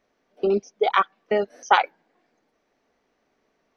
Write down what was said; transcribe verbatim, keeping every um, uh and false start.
against the active site.